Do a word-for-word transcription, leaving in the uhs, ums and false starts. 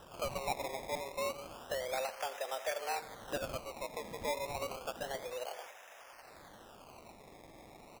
la lactancia materna de los ejercicios de una alimentación equilibrada.